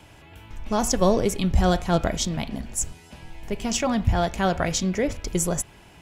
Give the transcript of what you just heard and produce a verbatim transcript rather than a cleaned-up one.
Last of all is impeller calibration maintenance. The Castrol impeller calibration drift is less